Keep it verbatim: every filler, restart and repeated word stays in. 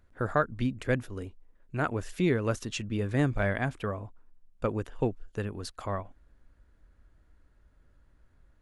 Her heart beat dreadfully, not with fear lest it should be a vampire after all, but with hope that it was Carl.